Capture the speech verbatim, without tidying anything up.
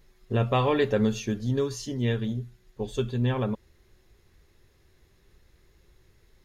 La parole est à Monsieur Dino Cinieri, pour soutenir l'amendement.